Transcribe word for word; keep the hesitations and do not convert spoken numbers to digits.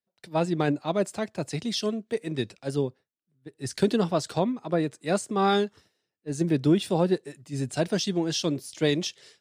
quasi meinen Arbeitstag tatsächlich schon beendet. Also es könnte noch was kommen, aber jetzt erstmal sind wir durch für heute. Diese Zeitverschiebung ist schon strange.